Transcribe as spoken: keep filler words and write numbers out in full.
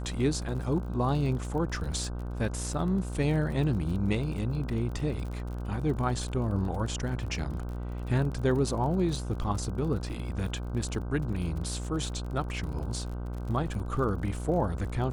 is an outlying fortress that some fair enemy may any day take, either by storm or stratagem, and there was always the possibility that Mister Bridmain's first nuptials might occur before the Count